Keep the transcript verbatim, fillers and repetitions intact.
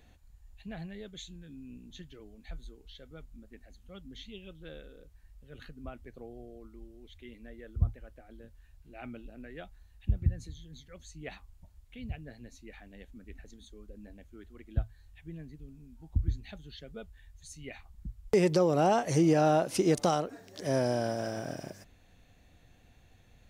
حنا هنايا باش نشجعوا ونحفزوا الشباب مدينه حسن سعود، ماشي غير غير الخدمه البترول واش كاين هنايا المنطقه تاع العمل. هنايا حنا بغينا نشجعوا في السياحه، كاين عندنا هنا سياحه هنايا في مدينه حسن سعود، عندنا هنا في ولايه ورقله، حبينا نزيدوا بوكو بليز نحفزوا الشباب في السياحه. هذه الدوره هي في اطار آه